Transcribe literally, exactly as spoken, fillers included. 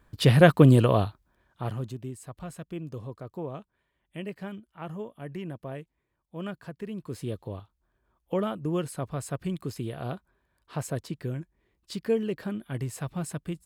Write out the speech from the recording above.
ᱪᱮᱦᱨᱟ ᱠᱚ ᱧᱮᱞᱚᱜᱼᱟ ᱾ ᱟᱨᱦᱚᱸ ᱡᱩᱫᱤ ᱥᱟᱯᱷᱟ ᱥᱟᱹᱯᱷᱤᱢ ᱫᱚᱦᱚ ᱠᱟᱠᱚᱣᱟ ᱮᱸᱰᱮᱠᱷᱟᱱ ᱟᱨᱦᱚᱸ ᱟᱹᱰᱤ ᱱᱟᱯᱟᱭ ᱾ ᱚᱱᱟ ᱠᱷᱟᱹᱛᱤᱨᱤᱧ ᱠᱩᱥᱤᱭᱟᱠᱚᱣᱟ ᱾ ᱚᱲᱟᱜ ᱫᱩᱣᱟᱹᱨ ᱥᱟᱯᱷᱟ ᱥᱟᱹᱯᱷᱤᱧ ᱠᱩᱥᱤᱭᱟᱜᱼᱟ ᱾ ᱦᱟᱥᱟ ᱪᱤᱠᱟᱹᱬ ᱪᱤᱠᱟᱹᱬ ᱞᱮᱠᱷᱟᱱ ᱟᱹᱰᱤ ᱥᱟᱯᱷᱟ ᱥᱟᱹᱯᱷᱤᱡ